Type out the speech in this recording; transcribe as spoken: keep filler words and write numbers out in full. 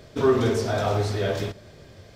Improvements, I, obviously, I think